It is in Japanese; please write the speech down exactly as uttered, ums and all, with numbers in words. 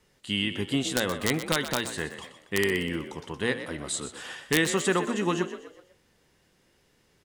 北京市内は厳戒態勢ということであります。えー、そしてろくじごじゅっ